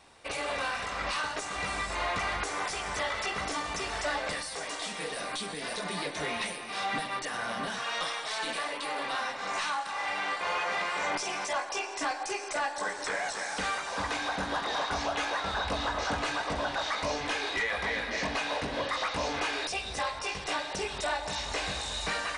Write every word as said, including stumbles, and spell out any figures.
Keep it up, don't be afraid. Hey, Madonna, uh, you gotta get on my hop. Tick tock, tick tock, tick tock. Break that. Oh yeah, yeah, yeah. Tick tock, tick tock, tick tock.